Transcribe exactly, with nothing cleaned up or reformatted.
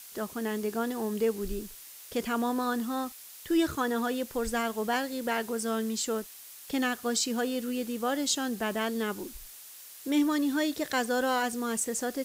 داکنندگان عمده بودیم که تمام آنها توی خانه‌های پرزرق و برقی برگزار می‌شد که نقاشی‌های روی دیوارشان بدل نبود. مهمانی‌هایی که غذا را از مؤسسات